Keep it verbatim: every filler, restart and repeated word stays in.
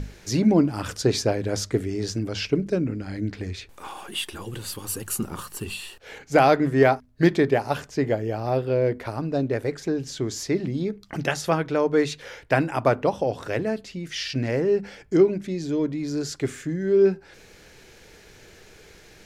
siebenundachtzig sei das gewesen. Was stimmt denn nun eigentlich? Oh, ich glaube, das war sechsundachtzig. Sagen wir, Mitte der achtziger Jahre kam dann der Wechsel zu Silly. Und das war, glaube ich, dann aber doch auch relativ schnell irgendwie so dieses Gefühl,